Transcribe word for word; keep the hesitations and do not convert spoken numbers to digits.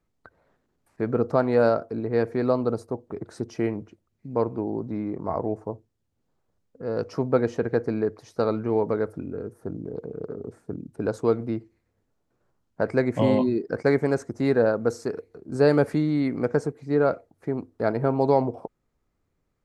في بريطانيا اللي هي في لندن ستوك اكسشينج، برضو دي معروفة. آه، تشوف بقى الشركات اللي بتشتغل جوه بقى في ال في ال في, ال في الأسواق دي، هتلاقي في اه. هتلاقي في ناس كتيرة، بس زي ما في مكاسب كتيرة في، يعني هي الموضوع